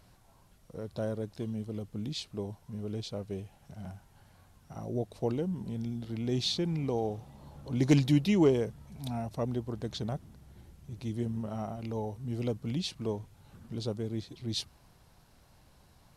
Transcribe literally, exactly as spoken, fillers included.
directly me vela police lo me vela save uh, work for them in relation lo legal duty we uh, Family Protection Act. I give him uh, lo me vela police lo vela save